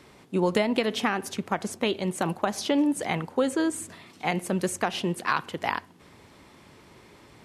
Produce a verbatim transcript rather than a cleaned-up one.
You will then get a chance to participate in some questions and quizzes and some discussions after that.